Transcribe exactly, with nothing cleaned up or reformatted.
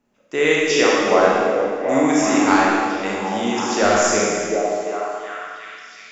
They Jiang Wan, Liu Zihan, and Yi Jiaxing.